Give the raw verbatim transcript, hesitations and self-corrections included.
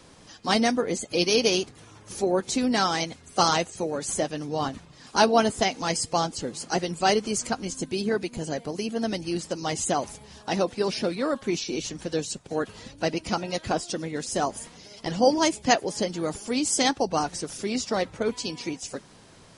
My number is eight eight eight, four two nine, five four seven one. I want to thank my sponsors. I've invited these companies to be here because I believe in them and use them myself. I hope you'll show your appreciation for their support by becoming a customer yourself. And Whole Life Pet will send you a free sample box of freeze-dried protein treats for